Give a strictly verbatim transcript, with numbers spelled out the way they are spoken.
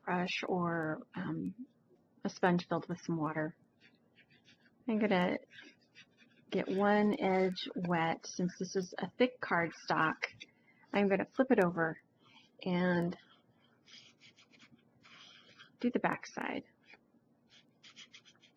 brush or um, a sponge filled with some water. I'm going to get one edge wet. Since this is a thick cardstock, I'm going to flip it over and do the back side.